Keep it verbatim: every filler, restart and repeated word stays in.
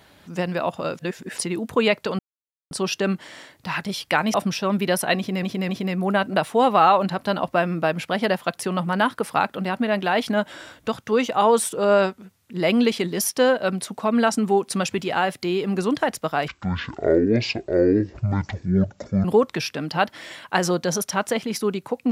werden wir auch durch C D U-Projekte und so stimmen. Da hatte ich gar nicht auf dem Schirm, wie das eigentlich in den, in den, in den Monaten davor war und habe dann auch beim, beim Sprecher der Fraktion nochmal nachgefragt und der hat mir dann gleich eine doch durchaus äh, längliche Liste ähm, zukommen lassen, wo zum Beispiel die AfD im Gesundheitsbereich durchaus auch mit Rot-Grün Rot gestimmt hat. Also das ist tatsächlich so, die gucken